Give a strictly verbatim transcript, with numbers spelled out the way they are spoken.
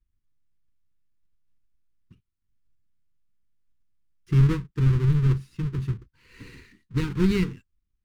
Sí, no, te lo recomiendo cien por ciento. Ya, oye,